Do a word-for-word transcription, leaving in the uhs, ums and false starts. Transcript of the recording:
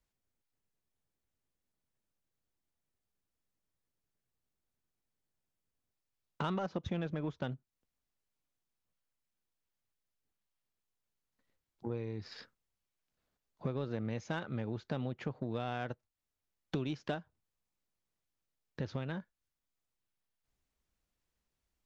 Ambas opciones me gustan. Pues juegos de mesa, me gusta mucho jugar Turista, ¿te suena?